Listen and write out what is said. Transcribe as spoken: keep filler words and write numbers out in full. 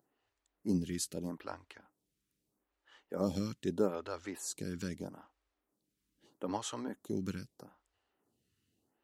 inristad i en planka. Jag har hört de döda viska i väggarna. De har så mycket att berätta.